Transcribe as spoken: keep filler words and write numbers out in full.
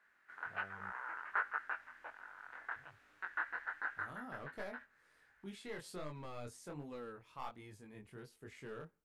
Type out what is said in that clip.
Um, ah, okay. We share some uh, similar hobbies and interests for sure.